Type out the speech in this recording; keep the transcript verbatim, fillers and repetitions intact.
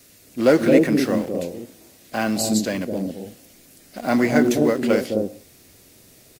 locally controlled and sustainable. And we hope to work closely